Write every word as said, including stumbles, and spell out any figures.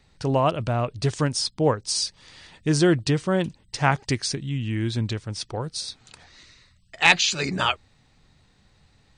a lot about different sports. Is there different tactics that you use in different sports? Actually, not